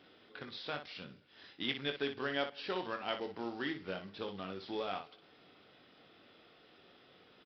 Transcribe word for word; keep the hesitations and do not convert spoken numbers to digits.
conception. Even if they bring up children, I will bereave them till none is left.